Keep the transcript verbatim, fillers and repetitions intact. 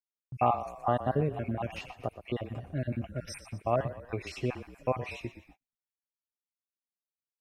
But finally the merchant appeared and asked the boy to steal four sheep.